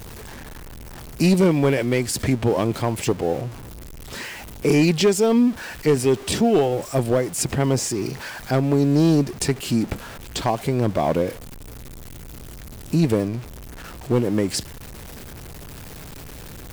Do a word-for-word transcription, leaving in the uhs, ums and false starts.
even when it makes people uncomfortable. Ageism is a tool of white supremacy, and we need to keep talking about it, even when it makes